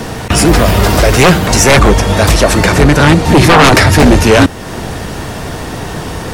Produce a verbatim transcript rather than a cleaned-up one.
Super. Bei dir? Sehr gut. Darf ich auf einen Kaffee mit rein? Ich will mal einen Kaffee mit dir.